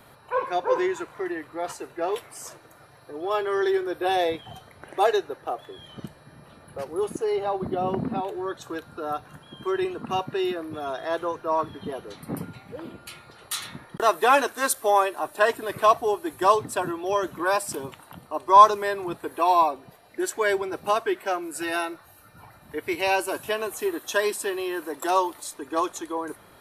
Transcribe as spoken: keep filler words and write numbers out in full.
A couple of these are pretty aggressive goats, and one early in the day butted the puppy. But we'll see how we go, how it works with uh, putting the puppy and the adult dog together. What I've done at this point, I've taken a couple of the goats that are more aggressive, I've brought them in with the dog. This way when the puppy comes in, if he has a tendency to chase any of the goats, the goats are going to